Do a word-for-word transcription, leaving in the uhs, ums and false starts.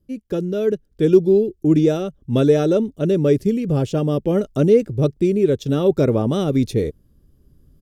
કન્નડ, તેલુગુ, ઉડિયા, મલયાલમ અને મૈથિલી ભાષામાં પણ અનેક ભક્તિની રચનાઓ કરવામાં આવી છે.